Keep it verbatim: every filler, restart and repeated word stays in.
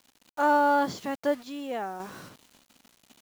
uh strategy ah